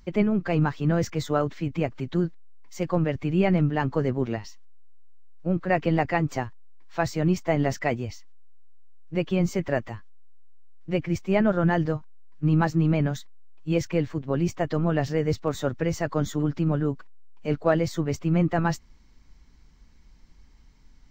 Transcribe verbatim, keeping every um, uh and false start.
Ete nunca imaginó es que su outfit y actitud se convertirían en blanco de burlas. Un crack en la cancha, fashionista en las calles. ¿De quién se trata? De Cristiano Ronaldo, ni más ni menos, y es que el futbolista tomó las redes por sorpresa con su último look, el cual es su vestimenta más